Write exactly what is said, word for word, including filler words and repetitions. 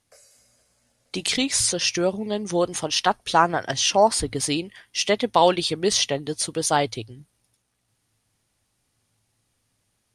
Die Kriegszerstörungen wurden von Stadtplanern als Chance gesehen, städtebauliche Missstände zu beseitigen.